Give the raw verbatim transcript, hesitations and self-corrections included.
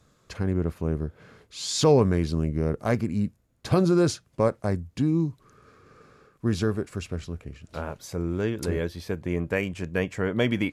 Tiny bit of flavor. So amazingly good. I could eat tons of this, but I do reserve it for special occasions. Absolutely. As you said, the endangered nature, maybe the